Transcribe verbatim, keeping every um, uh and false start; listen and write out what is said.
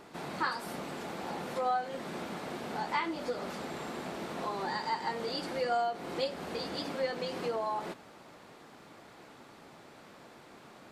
pass from uh, antidote, uh, and it will make it will make your